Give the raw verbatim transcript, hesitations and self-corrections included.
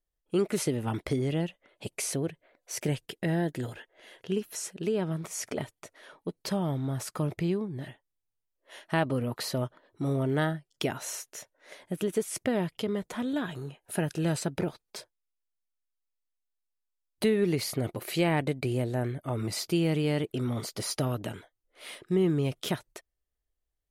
inklusive vampyrer, häxor, skräcködlor, livslevande skelett och tama skorpioner. Här bor också Mona Gast, ett litet spöke med talang för att lösa brott. Du lyssnar på fjärde delen av Mysterier i Monsterstaden, Mumiekatt.